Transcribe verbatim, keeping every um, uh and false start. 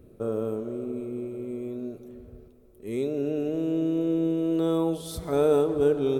آمين. إن أصحاب